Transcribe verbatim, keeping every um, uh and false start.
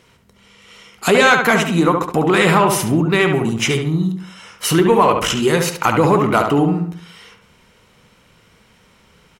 A já každý rok podléhal svůdnému líčení, sliboval příjezd a dohodl datum,